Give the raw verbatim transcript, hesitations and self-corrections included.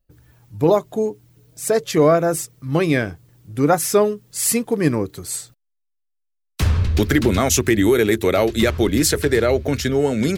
Bloco sete horas, manhã. Duração cinco minutos. O Tribunal Superior Eleitoral e a Polícia Federal continuam